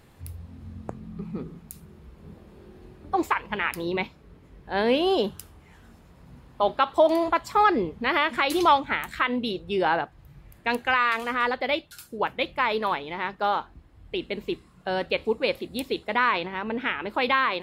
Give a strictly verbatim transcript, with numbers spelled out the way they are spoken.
ต้องสั่นขนาดนี้ไหมเอ้ยตกกระพงปลาช่อนนะคะใครที่มองหาคันดีดเหยื่อแบบกลางๆนะคะแล้วจะได้ขวดได้ไกลหน่อยนะคะก็ติดเป็นสิบเออเจ็ดฟุตเวทสิบยี่สิบก็ได้นะคะมันหาไม่ค่อยได้